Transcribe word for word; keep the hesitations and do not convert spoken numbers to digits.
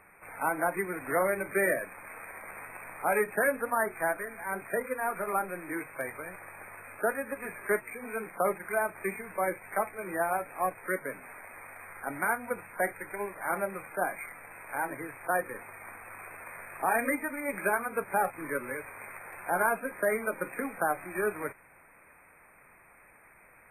and that he was growing a beard. I returned to my cabin and, taking out a London newspaper, studied the descriptions and photographs issued by Scotland Yard of Crippen, a man with spectacles and a moustache, and his typist. I immediately examined the passenger list and ascertained that the two passengers were